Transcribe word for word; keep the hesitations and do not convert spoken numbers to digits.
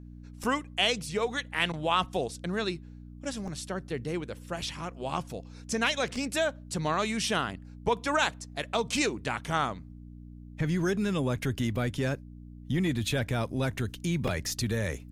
Fruit, eggs, yogurt, and waffles. And really, who doesn't want to start their day with a fresh, hot waffle? Tonight, La Quinta, tomorrow you shine. Book direct at L Q dot com. Have you ridden an electric e-bike yet? You need to check out Lectric E-Bikes today.